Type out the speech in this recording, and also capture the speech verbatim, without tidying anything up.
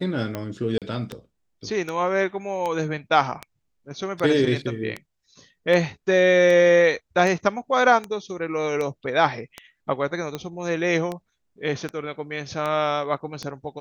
Sí, no, no influye tanto. Sí, no va a haber como desventaja. Eso me parece Sí, bien sí, también. Este, ta- estamos cuadrando sobre lo del hospedaje. Acuérdate que nosotros somos de lejos. Ese torneo comienza, va a comenzar un poco